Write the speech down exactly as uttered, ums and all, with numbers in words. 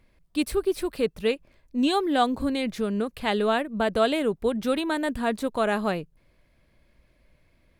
কিছু কিছু ক্ষেত্রে, নিয়ম লঙ্ঘনের জন্য খেলোয়াড় বা দলের ওপর জরিমানা ধার্য করা হয়।